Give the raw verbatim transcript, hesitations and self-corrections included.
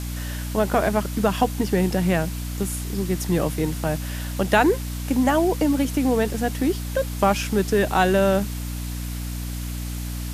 Und man kommt einfach überhaupt nicht mehr hinterher. Das, so geht es mir auf jeden Fall. Und dann, genau im richtigen Moment, ist natürlich das Waschmittel alle.